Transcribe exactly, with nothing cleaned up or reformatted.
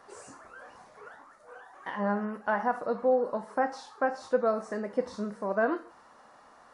Um, I have a bowl of veg vegetables in the kitchen for them.